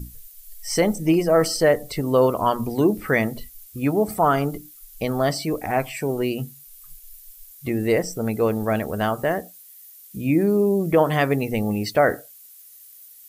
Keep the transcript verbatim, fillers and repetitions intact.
Since these are set to load on Blueprint, you will find, unless you actually do this, let me go ahead and run it without that, you don't have anything when you start.